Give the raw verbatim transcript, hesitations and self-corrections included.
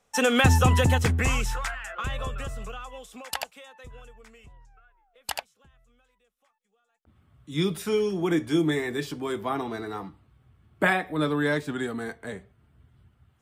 In the mess, I'm just catching bees. I ain't gonna diss them, but I won't smoke. I don't care if they want it with me. YouTube, what it do, man? This your boy Vinyl, man, and I'm back with another reaction video, man. Hey.